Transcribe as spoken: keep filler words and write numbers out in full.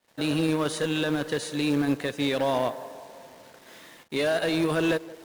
وسلم تسليما كثيرا. يا أيها الذين